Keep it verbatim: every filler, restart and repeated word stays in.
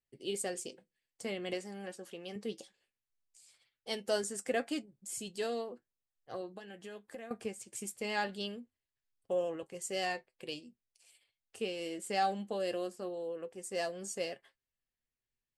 irse al cielo. Se merecen el sufrimiento y ya. Entonces creo que si yo, o bueno, yo creo que si existe alguien o lo que sea, creí, que sea un poderoso o lo que sea, un ser